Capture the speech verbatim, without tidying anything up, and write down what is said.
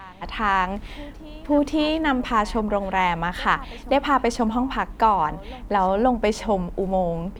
ทางผู้ที่นำพาชมโรงแรมอะค่ะได้พาไปชมห้องพักก่อนแล้วลงไปชมอุโมงค์